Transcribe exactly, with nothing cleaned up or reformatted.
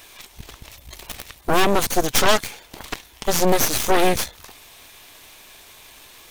We're almost to the truck. This is Missus Freeze.